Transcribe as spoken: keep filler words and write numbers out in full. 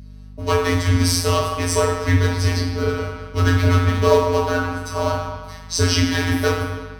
When they do this stuff, it's like premeditated murder, where they can't be loved one man at a time. So she really felt